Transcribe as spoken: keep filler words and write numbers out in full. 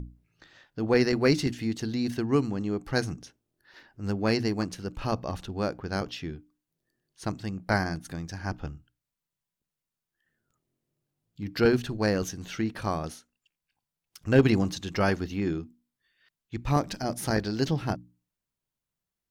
The way they waited for you to leave the room when you were present, and the way they went to the pub after work without you. Something bad's going to happen. You drove to Wales in three cars. Nobody wanted to drive with you. You parked outside a little hut